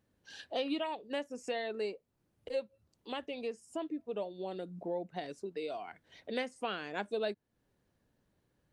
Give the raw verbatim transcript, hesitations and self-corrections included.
And you don't necessarily, if my thing is, some people don't want to grow past who they are, and that's fine. I feel like